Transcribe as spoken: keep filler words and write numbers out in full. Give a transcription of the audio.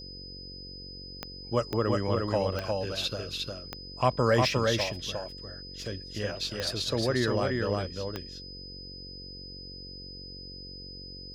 what what do we what, want to call, that? call this, that? This uh, operation, operation software. software. So, yes. yes. So, so, so what are your so liabilities? What are your liabilities?